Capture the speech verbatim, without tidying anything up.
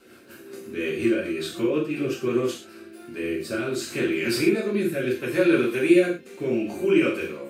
de Hilary Scott y los coros de Charles Kelly. Enseguida comienza el especial de lotería con Julio Otero.